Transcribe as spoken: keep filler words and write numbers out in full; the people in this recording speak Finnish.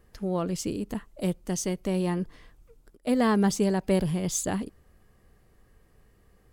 huoli siitä, että se teidän elämä siellä perheessä